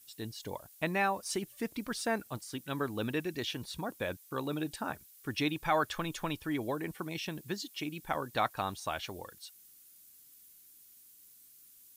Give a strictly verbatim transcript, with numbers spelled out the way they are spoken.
in-store. And now, save fifty percent on Sleep Number limited edition smart bed for a limited time. For J D Power twenty twenty-three award information, visit j d power dot com slash awards.